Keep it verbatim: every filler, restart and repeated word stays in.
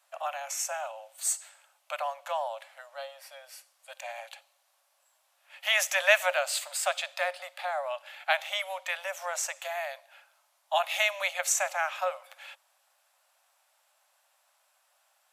on ourselves, but on God who raises the dead. He has delivered us from such a deadly peril, and he will deliver us again. On him we have set our hope.